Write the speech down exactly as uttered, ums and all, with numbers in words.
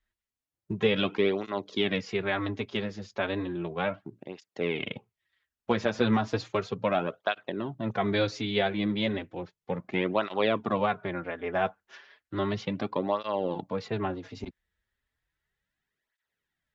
de lo que uno quiere. Si realmente quieres estar en el lugar, este, pues haces más esfuerzo por adaptarte, ¿no? En cambio, si alguien viene, pues porque, bueno, voy a probar, pero en realidad no me siento cómodo, pues es más difícil.